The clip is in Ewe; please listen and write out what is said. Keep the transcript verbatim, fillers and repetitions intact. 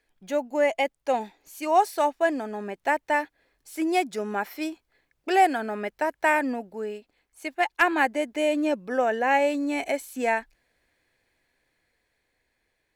Dzogoe etɔ̃ siwo sɔ ƒe nɔnɔmetata si nye dzomafi kple nɔnɔmetata nogoe si ƒe amadede nye blɔ lae nye esia.